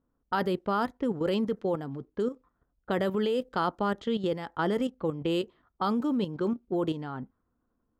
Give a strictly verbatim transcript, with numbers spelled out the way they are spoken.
அதை பார்த்து உறைந்து போன முத்து கடவுளே காப்பாற்று என அலறிக்கொண்டே அங்குமிங்கும் ஓடினான்.